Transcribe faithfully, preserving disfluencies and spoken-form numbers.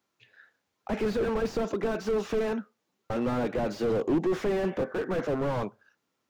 I consider myself a Godzilla fan. I'm not a Godzilla uber fan, but correct me if I'm wrong.